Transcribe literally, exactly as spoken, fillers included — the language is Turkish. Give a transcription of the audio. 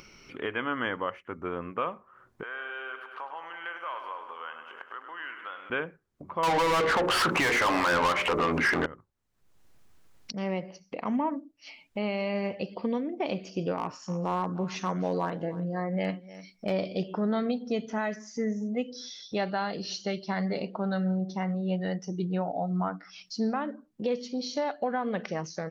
edememeye başladığında e, tahammülleri de azaldı bence. Ve bu yüzden de bu kavgalar çok sık yaşanmaya başladığını düşünüyorum. Evet ama e, ekonomi de etkiliyor aslında boşanma olaylarını. Yani e, ekonomik yetersizlik ya da işte kendi ekonomini kendi yönetebiliyor olmak. Şimdi ben geçmişe oranla kıyaslıyorum.